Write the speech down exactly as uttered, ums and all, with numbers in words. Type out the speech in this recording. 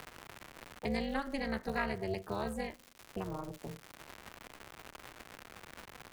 E nell'ordine naturale delle cose, la morte.